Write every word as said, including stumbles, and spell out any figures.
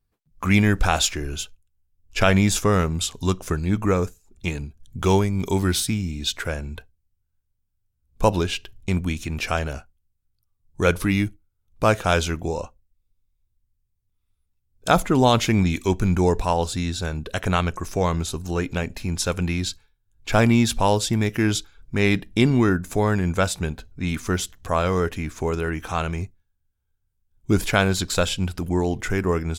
greener pastures. Chinese firms look for new growth in going overseas trend. Published in Week in China. Read for you by Kaiser Kuo. After launching the open-door policies and economic reforms of the late nineteen seventies, Chinese policymakers made inward foreign investment the first priority for their economy. With China's accession to the World Trade Organization